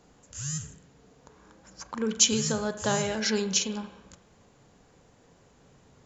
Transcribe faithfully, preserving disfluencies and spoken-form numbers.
включи золотая женщина